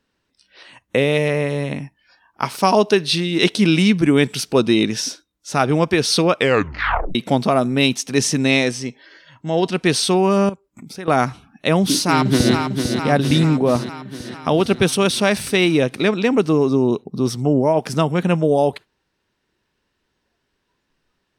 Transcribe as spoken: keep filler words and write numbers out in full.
é a falta de equilíbrio entre os poderes, sabe? Uma pessoa é e controla a mente, telecinese, uma outra pessoa, sei lá, é um sapo, sapo, sapo, é a língua. A outra pessoa só é feia. Lembra do, do, dos Moonwalks? Não, como é que não é Moonwalk?